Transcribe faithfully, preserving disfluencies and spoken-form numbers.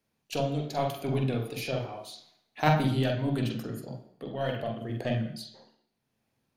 John looked out of the window of the show house, happy he had mortgage approval, but worried about the repayments.